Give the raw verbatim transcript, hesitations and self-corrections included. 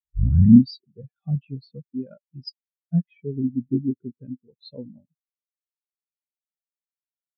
The Hagia Sophia is actually the biblical Temple of Solomon.